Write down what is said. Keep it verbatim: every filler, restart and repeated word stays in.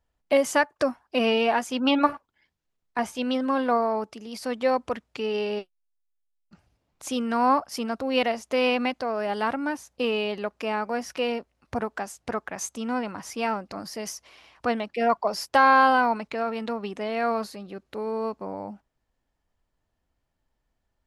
Exacto, eh, así mismo, así mismo lo utilizo yo porque si no, si no tuviera este método de alarmas, eh, lo que hago es que procas- procrastino demasiado. Entonces, pues me quedo acostada o me quedo viendo videos en YouTube o...